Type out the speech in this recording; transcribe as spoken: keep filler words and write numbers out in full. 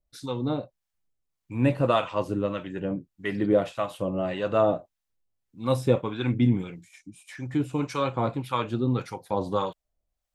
sınavına ne kadar hazırlanabilirim belli bir yaştan sonra ya da nasıl yapabilirim bilmiyorum. Çünkü sonuç olarak hakim savcılığın da çok fazla